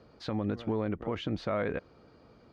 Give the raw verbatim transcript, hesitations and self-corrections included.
someone that's willing to push them. So